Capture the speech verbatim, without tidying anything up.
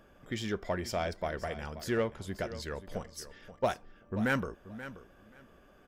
increases your party size by right now zero because we've got zero points. But remember, remember,